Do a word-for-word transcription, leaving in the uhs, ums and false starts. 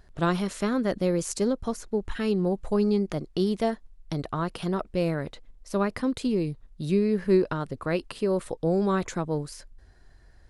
but I have found that there is still a possible pain more poignant than either, and I cannot bear it. So I come to you, you who are the great cure for all my troubles.